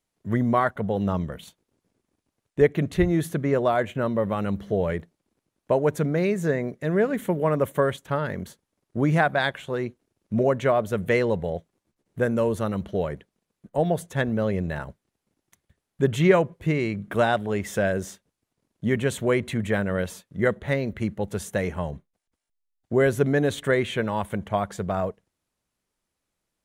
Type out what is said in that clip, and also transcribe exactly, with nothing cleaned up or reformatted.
remarkable numbers. There continues to be a large number of unemployed. But what's amazing, and really for one of the first times, we have actually more jobs available than those unemployed. Almost ten million now. The G O P gladly says, you're just way too generous. You're paying people to stay home. Whereas the administration often talks about